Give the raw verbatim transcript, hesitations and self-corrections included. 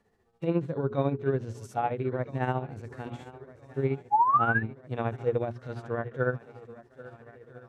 things that we're going through as a society right now, as a country. Um, you know, I play the West Coast director.